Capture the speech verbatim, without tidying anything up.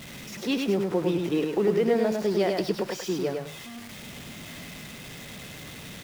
З кисню в повітрі у людини настає гіпоксія.